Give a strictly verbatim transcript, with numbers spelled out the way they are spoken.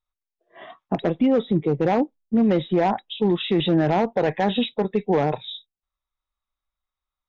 A partir del cinquè grau, només hi ha solució general per a casos particulars.